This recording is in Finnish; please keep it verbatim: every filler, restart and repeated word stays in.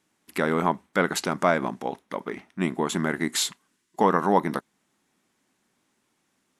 mikä ei ole ihan pelkästään päivän polttavia, niin kuin esimerkiksi koiran ruokinta.